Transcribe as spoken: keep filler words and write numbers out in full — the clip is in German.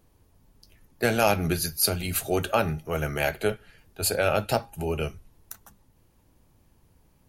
Der Ladenbesitzer lief rot an, weil er merkte, dass er ertappt wurde.